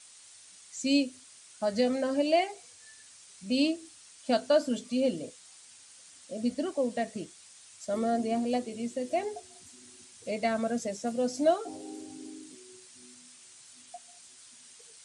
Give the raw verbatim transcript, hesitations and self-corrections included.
सी हजम नहेले, डी क्षत सृष्टि हेले। ए भितर कोटा ठीक? समय दिहला तीस सेकेंड। एटा हमर शेष प्रश्न।